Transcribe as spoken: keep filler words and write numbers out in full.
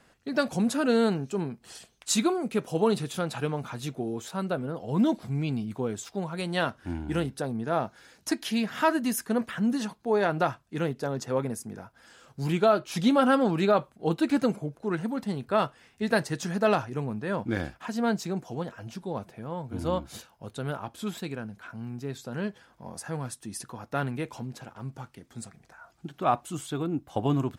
일단 검찰은 좀 지금 이렇게 법원이 제출한 자료만 가지고 수사한다면 어느 국민이 이거에 수긍하겠냐 음. 이런 입장입니다. 특히 하드디스크는 반드시 확보해야 한다 이런 입장을 재확인했습니다. 우리가 주기만 하면 우리가 어떻게든 복구를 해볼 테니까 일단 제출해달라 이런 건데요. 네. 하지만 지금 법원이 안 줄 것 같아요. 그래서 음. 어쩌면 압수수색이라는 강제 수단을 어, 사용할 수도 있을 것 같다는 게 검찰 안팎의 분석입니다. 근데 또 압수수색은 법원으로부터